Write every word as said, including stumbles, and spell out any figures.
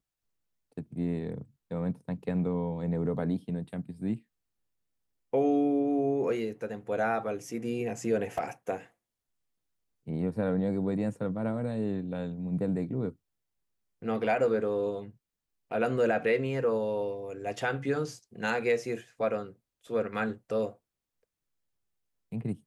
Que de momento están quedando en Europa League y no en Champions League. Uh, oye, esta temporada para el City ha sido nefasta. Y o sea, lo único que podrían salvar ahora es la- el Mundial de Clubes. No, claro, pero hablando de la Premier o la Champions, nada que decir, fueron súper mal todo. ¿Quién crees